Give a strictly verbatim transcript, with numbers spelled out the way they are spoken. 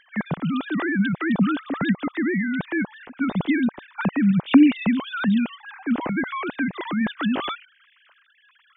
hace muchísimos años, cuando se come español.